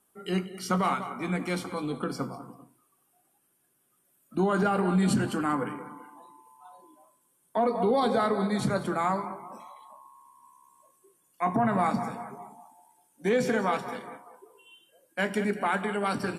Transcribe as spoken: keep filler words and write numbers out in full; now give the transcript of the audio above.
एक सभा जिन्हें कह सको नुक्कड़ सभा दो हजार उन्नीस रे चुनाव रे और दो हजार उन्नीस रा चुनाव अपने वास्ते देश रे वास्ते एक पार्टी रे वास्ते